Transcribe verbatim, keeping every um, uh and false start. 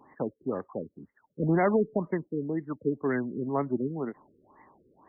H L T R crisis. I mean, I wrote something for a major paper in, in London, England,